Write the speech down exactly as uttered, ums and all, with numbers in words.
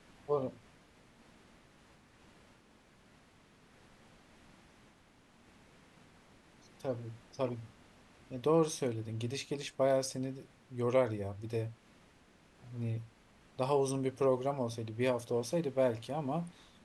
Oğlum, tabii tabii. E, doğru söyledin. Gidiş geliş bayağı seni yorar ya. Bir de hani daha uzun bir program olsaydı, bir hafta olsaydı belki, ama